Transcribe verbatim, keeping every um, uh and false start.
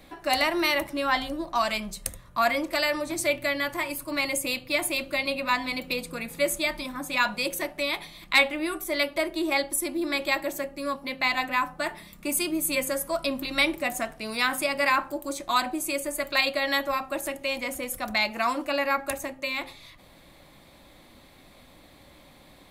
Colour मैं रखने वाली हूँ ऑरेंज, ऑरेंज कलर मुझे सेट करना था। इसको मैंने सेव किया, सेव करने के बाद मैंने पेज को रिफ्रेश किया तो यहाँ से आप देख सकते हैं एट्रीब्यूट सिलेक्टर की हेल्प से भी मैं क्या कर सकती हूँ, अपने पैराग्राफ पर किसी भी सीएसएस को इम्प्लीमेंट कर सकती हूँ। यहाँ से अगर आपको कुछ और भी सीएसएस अप्लाई करना है तो आप कर सकते हैं, जैसे इसका बैकग्राउंड कलर आप कर सकते हैं,